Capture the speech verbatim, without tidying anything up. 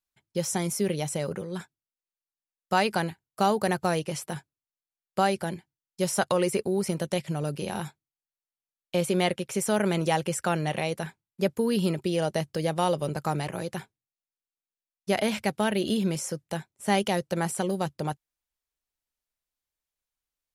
jossain syrjäseudulla. Paikan kaukana kaikesta. Paikan, jossa olisi uusinta teknologiaa. Esimerkiksi sormenjälkiskannereita ja puihin piilotettuja valvontakameroita. Ja ehkä pari ihmissutta säikäyttämässä luvattomat